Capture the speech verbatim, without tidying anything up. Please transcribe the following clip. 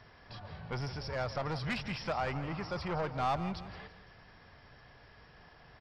Das ist das Erste. Aber das Wichtigste eigentlich ist, dass hier heute Abend